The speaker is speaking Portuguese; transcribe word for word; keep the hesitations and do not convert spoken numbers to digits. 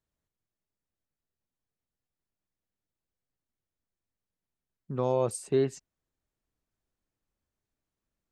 Nossa, esse.